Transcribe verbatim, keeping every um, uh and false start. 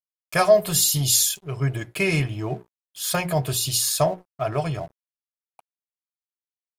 quarante-six rue de Quehelio, cinquante-six, cent à Lorient